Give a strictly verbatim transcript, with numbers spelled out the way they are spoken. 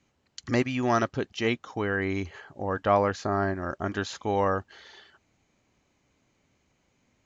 maybe you want to put jQuery or dollar sign or underscore